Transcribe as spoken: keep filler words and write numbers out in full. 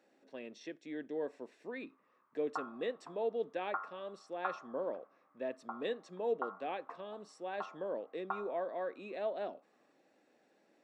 Plan shipped to your door for free. Go to mintmobile.com slash Merle. That's mintmobile.com slash Merle, M U R R E L L.